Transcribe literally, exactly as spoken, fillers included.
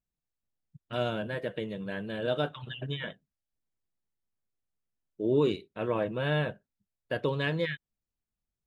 เออน่าจะเป็นอย่างนั้นนะแล้วก็ตรงนั้นเนี่ยอุ้ยอร่อยมากแต่ตรงนั้นเนี่ย